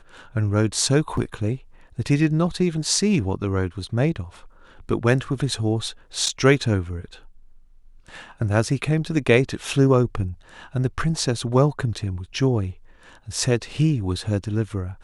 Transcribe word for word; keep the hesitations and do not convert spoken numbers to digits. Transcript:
and rode so quickly that he did not even see what the road was made of, but went with his horse straight over it. And as he came to the gate it flew open, and the princess welcomed him with joy, and said he was her deliverer,